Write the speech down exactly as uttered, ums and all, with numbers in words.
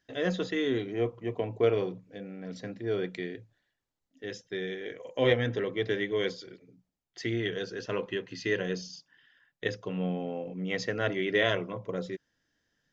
En eso sí, yo, yo concuerdo en el sentido de que, este, obviamente lo que yo te digo es, eh, sí, es, es algo que yo quisiera, es, es como mi escenario ideal, ¿no? Por así